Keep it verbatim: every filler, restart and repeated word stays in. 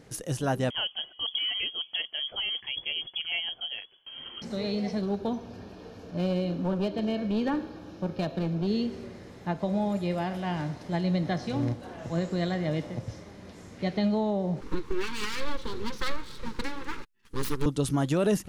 es, es la de... Estoy ahí en ese grupo, eh, volví a tener vida porque aprendí a cómo llevar la, la alimentación, poder cuidar la diabetes. Ya tengo... Los adultos mayores